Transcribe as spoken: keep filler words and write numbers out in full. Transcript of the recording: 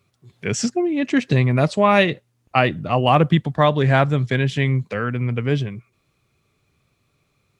this is going to be interesting. And that's why I, a lot of people probably have them finishing third in the division.